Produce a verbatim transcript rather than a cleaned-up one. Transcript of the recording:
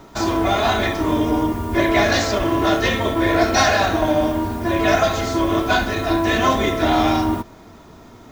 Sul parametro, perché adesso non ha tempo per andare a no, perché oggi sono tante tante novità.